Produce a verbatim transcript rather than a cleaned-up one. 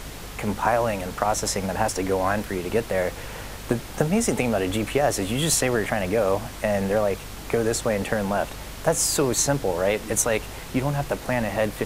compiling and processing that has to go on for you to get there. The, the amazing thing about a G P S is you just say where you're trying to go, and they're like, go this way and turn left. That's so simple, right? It's like you don't have to plan ahead